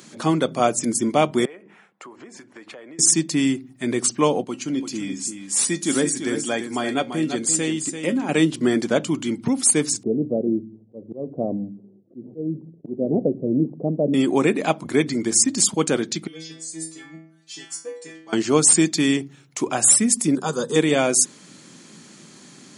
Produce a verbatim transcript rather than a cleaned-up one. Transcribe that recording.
counterparts in Zimbabwe to visit the Chinese city and explore opportunities. City residents like Maina Pengen said an arrangement that would improve service delivery was welcome. He said with another Chinese company already upgrading the city's water reticulation system, she expected Guangzhou City to assist in other areas